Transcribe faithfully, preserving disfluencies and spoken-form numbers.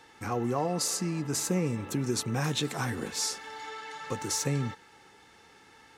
how we all see the same through this magic iris, but the same